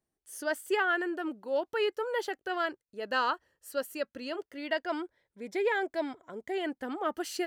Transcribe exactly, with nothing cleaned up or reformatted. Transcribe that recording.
स्वस्य आनन्दं गोपयितुं न शक्तवान् यदा स्वस्य प्रियं क्रीडकं विजयाङ्कम् अङ्कयन्तम् अपश्यत्।